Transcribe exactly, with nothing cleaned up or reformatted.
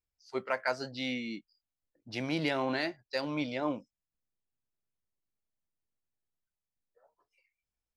foi para casa de, de milhão, né? Até um milhão.